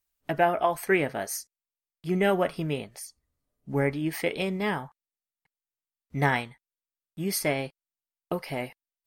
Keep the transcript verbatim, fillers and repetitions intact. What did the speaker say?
About all three of us. You know what he means. Where do you fit in now? nine. You say, okay,